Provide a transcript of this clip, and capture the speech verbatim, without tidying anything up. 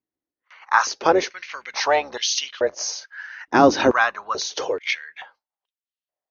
As punishment for betraying their secrets, Alhazred was tortured.